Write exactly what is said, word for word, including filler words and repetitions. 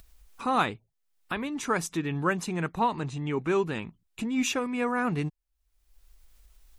Hi, I'm interested in renting an apartment in your building. Can you show me around in